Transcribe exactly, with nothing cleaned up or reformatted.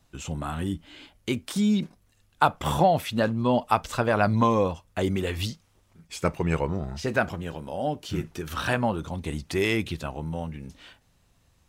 de son mari, et qui apprend finalement, à travers la mort, à aimer la vie. C'est un premier roman. Hein. C'est un premier roman qui mmh. est vraiment de grande qualité, qui est un roman d'une